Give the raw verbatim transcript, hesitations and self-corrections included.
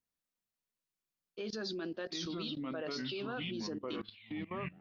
És esmentat sovint per Esteve Bizantí.